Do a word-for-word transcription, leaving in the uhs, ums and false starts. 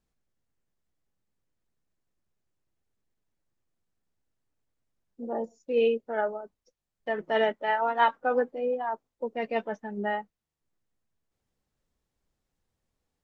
बस यही थोड़ा बहुत चलता रहता है। और आपका बताइए, आपको क्या क्या पसंद है?